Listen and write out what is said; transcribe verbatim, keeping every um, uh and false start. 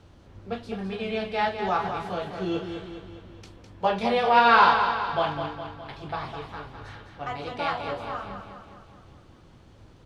เมื่อกี้มันไม่ได้เรียกแก้ตัวค่ะพี่เฟิร์นคือบอลแค่เรียกว่าบอลอธิบายให้ฟังค่ะบอลไม่ได้แก้ตัว